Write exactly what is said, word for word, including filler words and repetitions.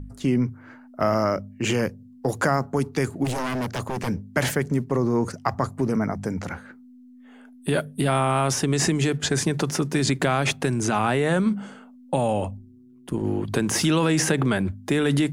tím, že OK, pojďte, uděláme takový ten perfektní produkt a pak půjdeme na ten trh. Já, já si myslím, že přesně to, co ty říkáš, ten zájem o tu, ten cílový segment, ty lidi,